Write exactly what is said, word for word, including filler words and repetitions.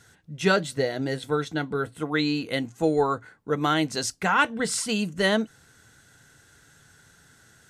judge them, as verse number three and four reminds us. God received them